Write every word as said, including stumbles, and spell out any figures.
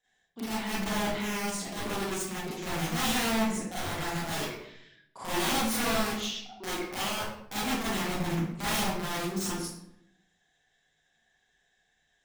You know, have the parents like always have to draw their hands, or have like cold search, like all everybody would have been very annoying since